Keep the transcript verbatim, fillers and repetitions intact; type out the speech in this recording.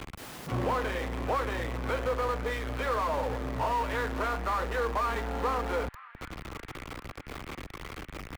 Warning, warning, visibility zero. All aircraft are hereby grounded.